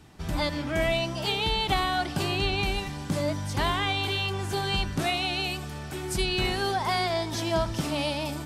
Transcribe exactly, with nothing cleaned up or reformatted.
And bring it out here, the tidings we bring to you and your king.